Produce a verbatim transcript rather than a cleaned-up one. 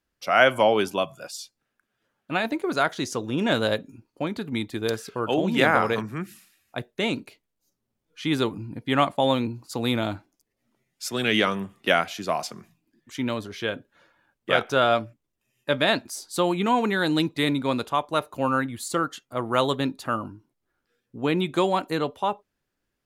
I've always loved this. And I think it was actually Selena that pointed me to this or told oh, me yeah. about it. Mm-hmm. I think she's a, if you're not following Selena. Selena Young. Yeah, she's awesome. She knows her shit. Yeah. But uh, events. So, you know, when you're in LinkedIn, you go in the top left corner, you search a relevant term. When you go on, it'll pop